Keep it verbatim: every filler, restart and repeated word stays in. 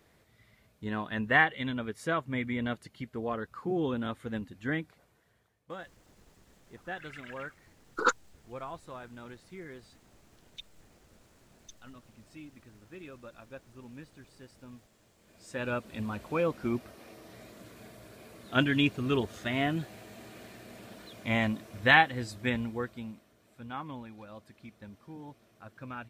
You know, and that in and of itself may be enough to keep the water cool enough for them to drink. But if that doesn't work, what also I've noticed here is, I don't know if you can see because of the video, but I've got this little mister system set up in my quail coop underneath a little fan, and that has been working phenomenally well to keep them cool. I've come out